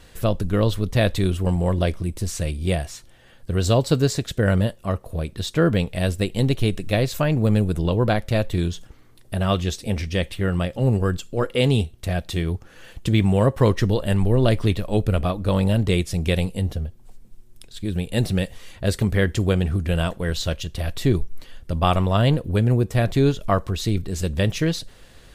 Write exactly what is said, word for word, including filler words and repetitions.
felt the girls with tattoos were more likely to say yes. The results of this experiment are quite disturbing, as they indicate that guys find women with lower back tattoos, and I'll just interject here in my own words, or any tattoo, to be more approachable and more likely to open about going on dates and getting intimate. Excuse me, intimate, as compared to women who do not wear such a tattoo. The bottom line, women with tattoos are perceived as adventurous,